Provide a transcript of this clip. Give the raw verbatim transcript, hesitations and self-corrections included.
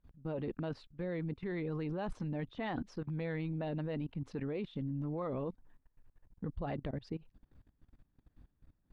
but it must very materially lessen their chance of marrying men of any consideration in the world," replied Darcy.